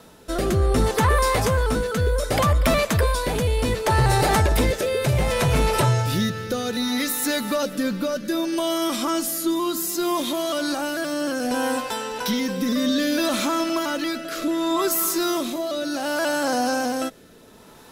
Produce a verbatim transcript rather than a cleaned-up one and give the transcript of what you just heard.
भीतरी से गद गद महसूस होला कि दिल हमार खुश होला।